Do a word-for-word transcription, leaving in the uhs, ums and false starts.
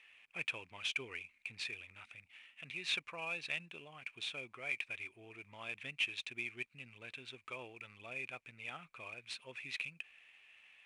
I told my story, concealing nothing, and his surprise and delight was so great that he ordered my adventures to be written in letters of gold and laid up in the archives of his kingdom.